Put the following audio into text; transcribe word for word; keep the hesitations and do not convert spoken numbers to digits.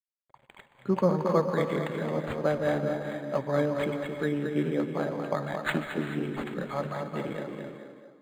Google Incorporated developed WebM, a royalty-free video file format chiefly used for online video.